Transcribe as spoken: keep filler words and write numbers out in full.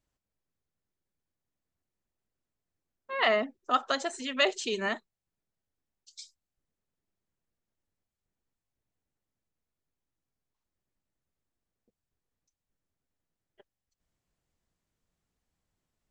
É, o importante é se divertir, né?